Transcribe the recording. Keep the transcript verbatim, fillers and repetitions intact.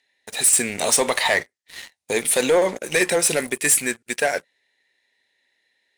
تحس ان اصابك حاجه، فاهم؟ فاللي هو لقيتها مثلا بتسند بتاع،